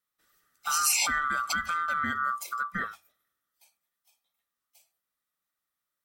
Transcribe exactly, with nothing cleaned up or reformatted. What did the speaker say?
This is how we entertain the movement through the breath.